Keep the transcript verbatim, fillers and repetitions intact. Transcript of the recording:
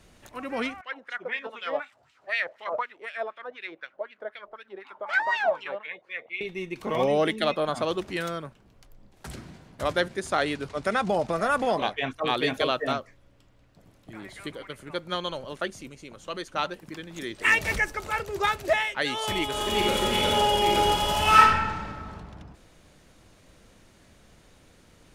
Onde eu morri? Pode entrar comigo, não. É, pode, ela tá na direita. Pode entrar que ela tá na direita, tá na sala do piano. Aqui de, de Olha que ela tá na sala do piano. Ela deve ter saído. Plantando a bomba, plantando a bomba. Ali que ela tá. Isso, fica, fica. Não, não, não. Ela tá em cima, em cima. Sobe a escada e vira na direita. Ai, que casca para do gato dele! Aí, se liga, se liga, se liga.